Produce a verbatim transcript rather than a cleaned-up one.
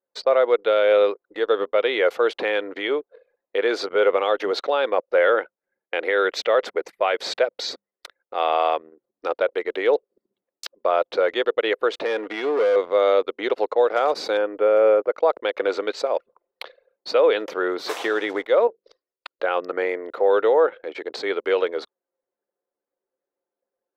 Just thought I would uh, give everybody a first-hand view. It is a bit of an arduous climb up there, and here it starts with five steps. Um, not that big a deal, but uh, give everybody a first-hand view of uh, the beautiful courthouse and uh, the clock mechanism itself. So in through security we go, down the main corridor. As you can see, the building is